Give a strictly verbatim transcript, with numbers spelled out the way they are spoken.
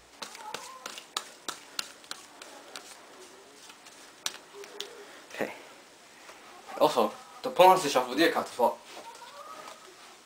OK。Also，都碰上是小蝴蝶卡子说。